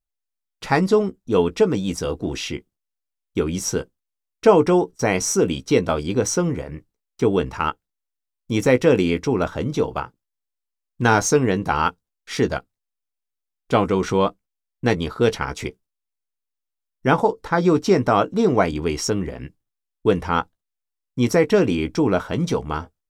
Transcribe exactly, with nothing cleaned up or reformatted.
禅宗有这么一则故事，有一次，赵州在寺里见到一个僧人，就问他：“你在这里住了很久吧？”那僧人答：“是的。”赵州说：“那你喝茶去。”然后他又见到另外一位僧人，问他：“你在这里住了很久吗？”